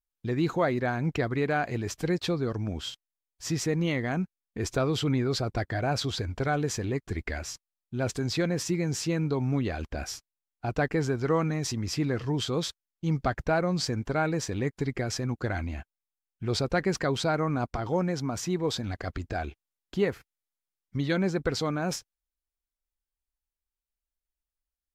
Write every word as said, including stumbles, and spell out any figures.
Le dijo a Irán que abriera el estrecho de Hormuz. Si se niegan, Estados Unidos atacará sus centrales eléctricas. Las tensiones siguen siendo muy altas. Ataques de drones y misiles rusos impactaron centrales eléctricas en Ucrania. Los ataques causaron apagones masivos en la capital, Kiev. Millones de personas